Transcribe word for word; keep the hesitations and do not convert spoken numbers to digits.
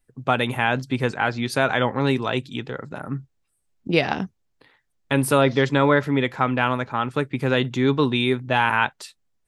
butting heads because, as you said, I don't really like either of them. Yeah. And so like there's nowhere for me to come down on the conflict because I do believe that